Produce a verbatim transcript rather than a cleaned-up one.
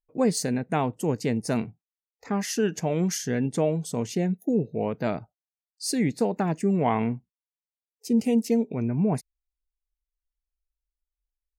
为神的道做见证，他是从死人中首先复活的，是宇宙大君王。今天经文的默想，